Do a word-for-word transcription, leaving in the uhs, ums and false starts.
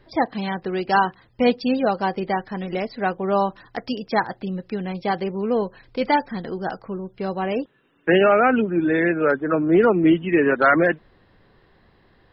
ဖြတ်ခံရသူတွေကဘယ်ကျေးရွာကဒေသခံတွေလဲဆိုတာကိုတော့အတိအကျအတည်မပြုနိုင်ကြသေးဘူးလို့ဒေသခံတဦးကအခုလိုပြောပါတယ်။ဘယ်ရွာကလူတွေလဲဆိုတာကျွန်တော်မေးတော့မေးကြည့်တယ်ဗျဒါပေမဲ့